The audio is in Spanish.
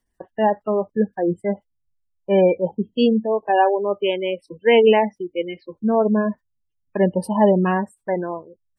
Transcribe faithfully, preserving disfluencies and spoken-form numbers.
a todos los países eh, es distinto, cada uno tiene sus reglas y tiene sus normas, pero entonces además, bueno,